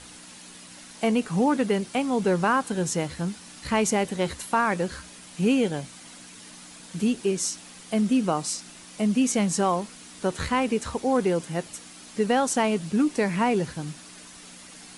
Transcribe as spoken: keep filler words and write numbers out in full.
En ik hoorde den engel der wateren zeggen, gij zijt rechtvaardig, Heere. Die is, en die was, en die zijn zal, dat gij dit geoordeeld hebt, terwijl zij het bloed der heiligen